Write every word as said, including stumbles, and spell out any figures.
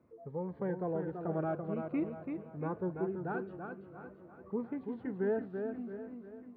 Vamos enfrentar logo esse camaradinho aqui, na tranquilidade. Como se a gente tivesse